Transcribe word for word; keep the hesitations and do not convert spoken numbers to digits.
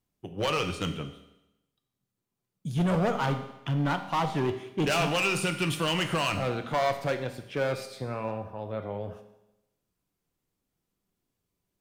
What are the symptoms? You know what? I, I'm not positive. It's yeah, what are the symptoms for Omicron? Uh, the cough, tightness of chest, you know, all that whole...